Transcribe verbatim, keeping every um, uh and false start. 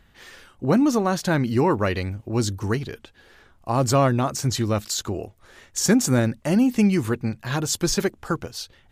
When was the last time your writing was graded? Odds are not since you left school. Since then, anything you've written had a specific purpose,